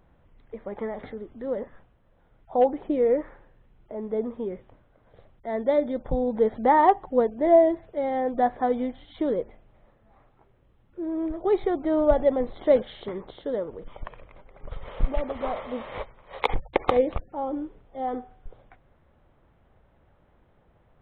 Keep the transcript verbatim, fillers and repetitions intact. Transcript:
if I can actually do it, hold here and then here, and then you pull this back with this, and that's how you shoot it. Mm, we should do a demonstration, shouldn't we? Then we got this face on, and